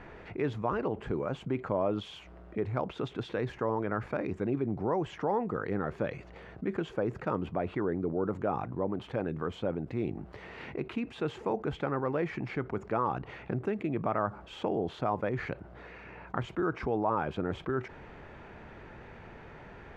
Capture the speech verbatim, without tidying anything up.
is vital to us because it helps us to stay strong in our faith and even grow stronger in our faith, because faith comes by hearing the Word of God, Romans ten and verse seventeen. It keeps us focused on our relationship with God and thinking about our soul's salvation, our spiritual lives and our spiritual